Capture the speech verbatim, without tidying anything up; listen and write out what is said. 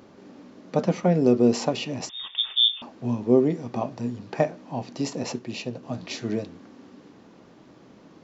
butterfly lovers such as were worried about the impact of this exhibition on children